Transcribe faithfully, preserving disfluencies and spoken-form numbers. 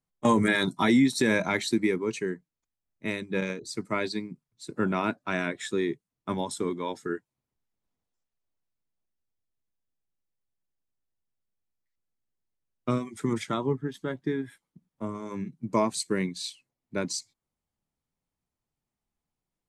Oh man, I used to actually be a butcher, and uh, surprising or not, I actually I'm also a golfer. Um, from a travel perspective, um, Banff Springs. That's